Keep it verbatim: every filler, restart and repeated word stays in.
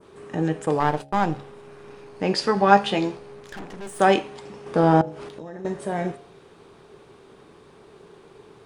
and it's a lot of fun. Thanks for watching. Come to the site. The ornaments are